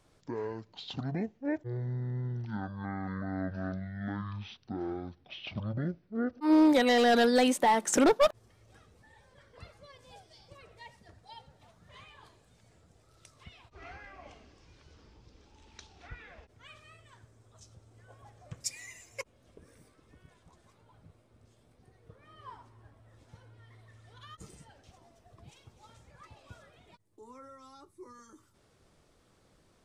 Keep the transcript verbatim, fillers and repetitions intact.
tax tax Order offer.